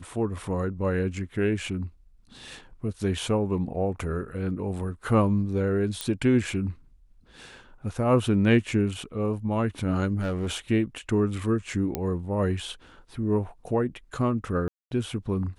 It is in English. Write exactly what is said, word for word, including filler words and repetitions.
fortified by education, but they seldom alter and overcome their institution. A thousand natures of my time have escaped towards virtue or vice through a quite contrary discipline.